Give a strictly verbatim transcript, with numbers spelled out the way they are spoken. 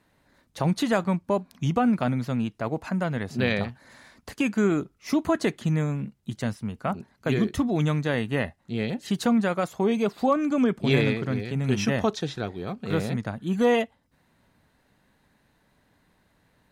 정치자금법 위반 가능성이 있다고 판단을 했습니다. 네. 특히 그 슈퍼챗 기능 있지 않습니까? 그러니까 예. 유튜브 운영자에게 예. 시청자가 소액의 후원금을 보내는 예. 그런 예. 기능인데 그 슈퍼챗이라고요? 그렇습니다. 예. 이게